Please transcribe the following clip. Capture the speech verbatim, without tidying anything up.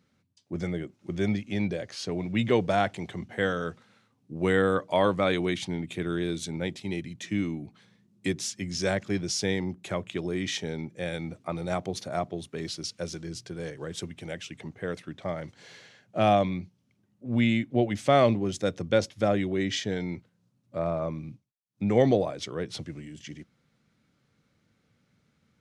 within the within the index. So when we go back and compare where our valuation indicator is in nineteen eighty-two, it's exactly the same calculation and on an apples to apples basis as it is today, right? So we can actually compare through time. Um, we what we found was that the best valuation um, normalizer, right? Some people use G D P.